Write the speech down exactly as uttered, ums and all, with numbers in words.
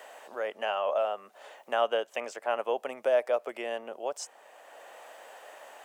right now. Um, now that things are kind of opening back up again, what's